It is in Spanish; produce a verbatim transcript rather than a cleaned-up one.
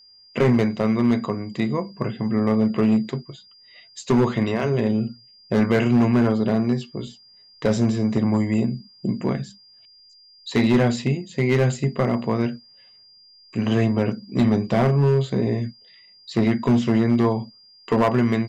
reinventándome contigo. Por ejemplo, lo del proyecto, pues estuvo genial. El, el ver números grandes, pues te hacen sentir muy bien. Y pues seguir así, seguir así para poder reinventarnos, eh, seguir construyendo probablemente